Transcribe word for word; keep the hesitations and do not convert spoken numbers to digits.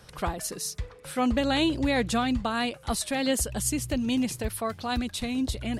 crisis. From Belém, we are joined by Australia's Assistant Minister for Climate Change and